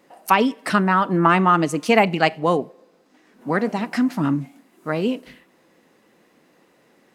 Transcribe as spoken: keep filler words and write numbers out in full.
fight come out in my mom as a kid, I'd be like, whoa, where did that come from, right?